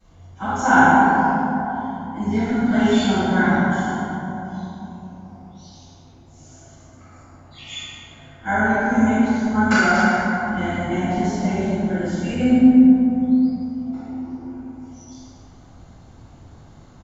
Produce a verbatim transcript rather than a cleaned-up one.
outside in different places on the ground. I already pre-mixed my blood in anticipation for this feeding.